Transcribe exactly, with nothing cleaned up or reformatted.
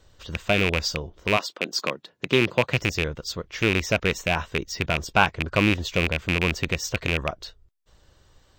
After the final whistle, the last point scored, the game clock hit a zero. That's what truly separates the athletes who bounce back and become even stronger from the ones who get stuck in a rut.